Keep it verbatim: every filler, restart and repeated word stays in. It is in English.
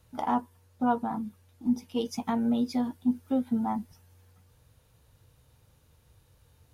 the app program, indicating a major improvement.